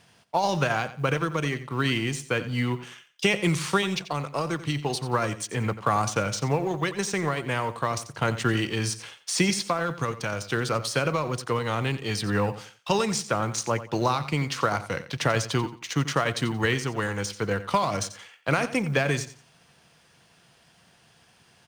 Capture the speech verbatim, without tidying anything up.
all that, but everybody agrees that you can't infringe on other people's rights in the process. And what we're witnessing right now across the country is ceasefire protesters upset about what's going on in Israel, pulling stunts like blocking traffic to try to, to try to raise awareness for their cause. And I think that is